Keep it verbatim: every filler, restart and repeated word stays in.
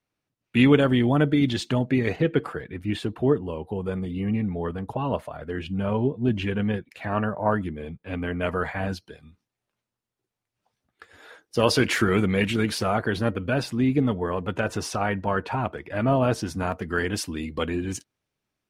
Be whatever you want to be, just don't be a hypocrite. If you support local, then the union more than qualify. There's no legitimate counter argument, and there never has been. It's also true the Major League Soccer is not the best league in the world, but that's a sidebar topic. M L S is not the greatest league, but it is